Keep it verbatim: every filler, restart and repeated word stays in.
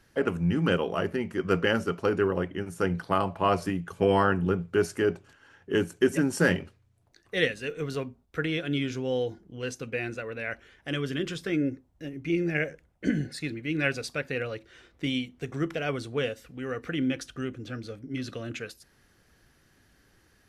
Kind of new metal. I think the bands that played there were like Insane Clown Posse, Korn, Limp Bizkit. It's it's Yeah, insane. it is. It, it was a pretty unusual list of bands that were there, and it was an interesting uh, being there. Excuse me, being there as a spectator. Like the the group that I was with, we were a pretty mixed group in terms of musical interests.